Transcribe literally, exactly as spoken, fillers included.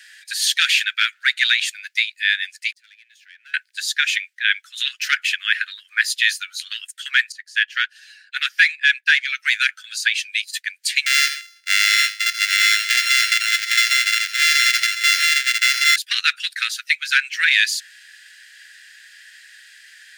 discussion about regulation in the, de- uh, in the detailing industry, and that discussion um, caused a lot of traction. I had a lot of messages, there was a lot of comments, et cetera. And I think, um, Dave, you'll agree that conversation needs to continue. As part of that podcast, I think, was Andreas